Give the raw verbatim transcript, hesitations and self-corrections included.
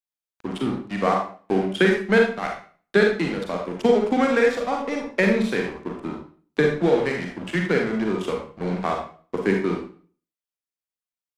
Politiet, de var på se, men nej. Den enogtredivte oktober kunne man læse om en anden sag på politiet. Den uafhængige politiklagemyndighed, som nogen har forfægtet